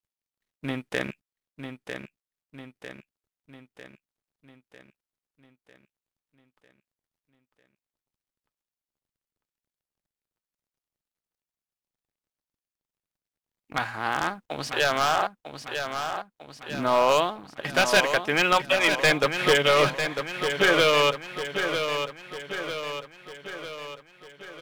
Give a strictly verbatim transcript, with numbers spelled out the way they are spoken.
Nintendo, Nintendo, Nintendo, Nintendo, Nintendo, Nintendo, Nintendo, Nintendo. Ajá, ¿cómo se llama? ¿Cómo se llama? ¿Cómo se llama? No, está cerca, tiene el nombre de Nintendo, pero, pero, pero, pero, pero, pero